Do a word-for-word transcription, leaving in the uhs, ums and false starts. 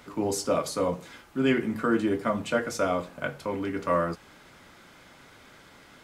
Cool stuff. So really encourage you to come check us out at Totally Guitars.